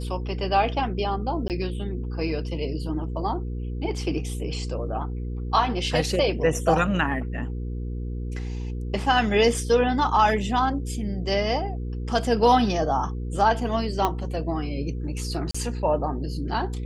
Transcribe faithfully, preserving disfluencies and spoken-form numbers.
sohbet ederken bir yandan da gözüm kayıyor televizyona falan. Netflix'te işte o da. Aynı Chef's şey, Table'da. Restoran nerede? Efendim restoranı Arjantin'de, Patagonya'da. Zaten o yüzden Patagonya'ya gitmek istiyorum. Sırf o adam yüzünden.